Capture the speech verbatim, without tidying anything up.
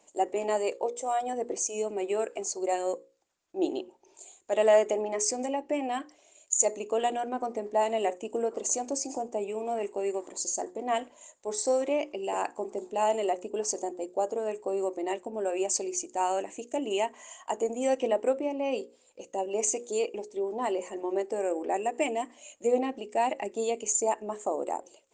la pena de ocho años de presidio mayor en su grado mínimo. Para la determinación de la pena, se aplicó la norma contemplada en el artículo trescientos cincuenta y uno del Código Procesal Penal por sobre la contemplada en el artículo setenta y cuatro del Código Penal, como lo había solicitado la Fiscalía, atendido a que la propia ley establece que los tribunales, al momento de regular la pena, deben aplicar aquella que sea más favorable.